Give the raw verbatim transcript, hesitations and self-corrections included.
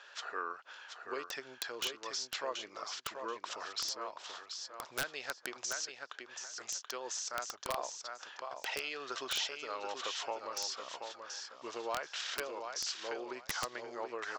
her, her waiting till she was strong enough to work for herself. But Nanny had been sick and still sat about, a pale little shadow of her former self, with a white film slowly coming over her